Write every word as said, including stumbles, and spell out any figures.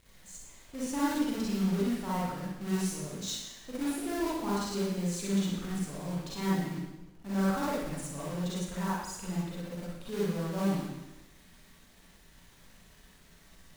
was found to contain wood fiber, mucilage, a considerable quantity of the astringent principle, or tannin, and the narcotic principle, which is perhaps connected with a peculiar aroma.